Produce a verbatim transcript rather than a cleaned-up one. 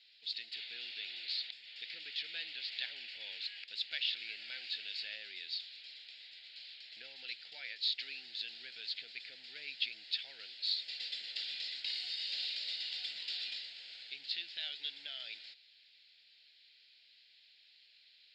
into buildings. There can be tremendous downpours, especially in mountainous areas. Normally quiet streams and rivers can become raging torrents. In two thousand nine,